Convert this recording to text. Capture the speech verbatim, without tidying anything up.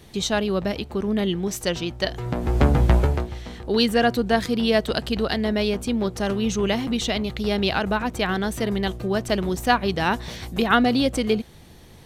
انتشار وباء كورونا المستجد. وزارة الداخلية تؤكد أن ما يتم الترويج له بشأن قيام أربعة عناصر من القوات المساعدة بعملية لل